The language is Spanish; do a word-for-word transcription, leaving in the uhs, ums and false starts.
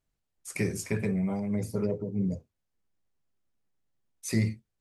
Es que, es que tenía una, una historia profunda. Sí,